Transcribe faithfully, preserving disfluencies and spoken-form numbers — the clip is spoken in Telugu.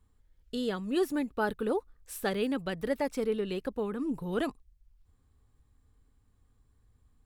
ఈ అమ్యూజ్మెంట్ పార్కులో సరైన భద్రతా చర్యలు లేకపోవడం ఘోరం.